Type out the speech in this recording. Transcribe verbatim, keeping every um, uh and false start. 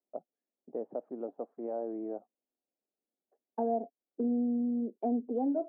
de esa filosofía de vida. A ver, mmm, entiendo